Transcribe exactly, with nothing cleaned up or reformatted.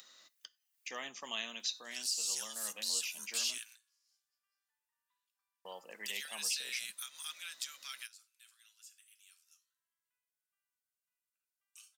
Drawing from my own experience as a learner of English and German, involve everyday conversation. Say, I'm, I'm going to do a podcast. I'm never going to listen to any of them.